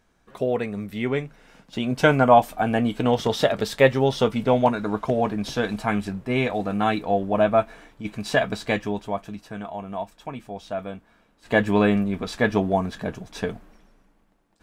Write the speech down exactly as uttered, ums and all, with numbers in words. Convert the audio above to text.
recording and viewing. So you can turn that off, and then you can also set up a schedule. So if you don't want it to record in certain times of the day or the night or whatever, you can set up a schedule to actually turn it on and off twenty-four seven. Schedule in, you've got schedule one and schedule two.